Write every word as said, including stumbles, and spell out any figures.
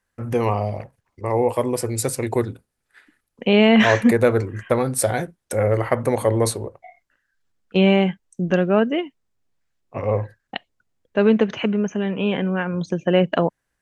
لحد ما ما هو خلص المسلسل كله. ايه. اقعد كده بالثمان ساعات آه، لحد ما اخلصه بقى. ايه الدرجة دي؟ اه. طب انت بتحبي مثلا ايه انواع من المسلسلات او